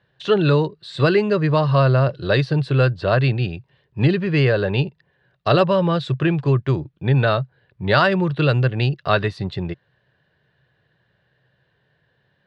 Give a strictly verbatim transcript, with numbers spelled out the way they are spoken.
రాష్ట్రంలో స్వలింగ వివాహాల లైసెన్సుల జారీని నిలిపివేయాలని అలబామా సుప్రీంకోర్టు నిన్న న్యాయమూర్తులందరినీ ఆదేశించింది.